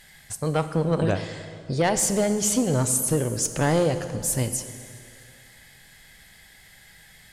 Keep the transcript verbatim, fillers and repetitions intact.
С надавкой на... Да. Я себя не сильно ассоциирую с проектом, с этим.